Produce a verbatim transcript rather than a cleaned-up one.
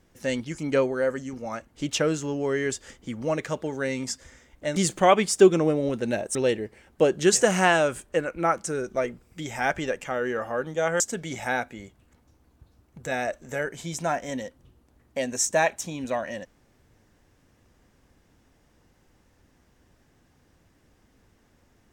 thing. You can go wherever you want. He chose the Warriors. He won a couple rings. And he's probably still going to win one with the Nets later. But just yeah. to have, and not to like be happy that Kyrie or Harden got hurt, just to be happy that they're, he's not in it and the stacked teams aren't in it.